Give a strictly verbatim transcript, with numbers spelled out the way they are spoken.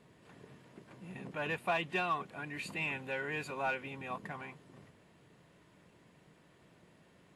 And, but if I don't, understand there is a lot of email coming.